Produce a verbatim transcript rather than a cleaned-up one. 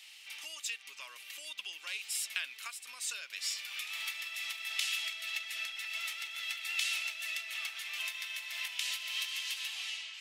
Ported with our affordable rates and customer service.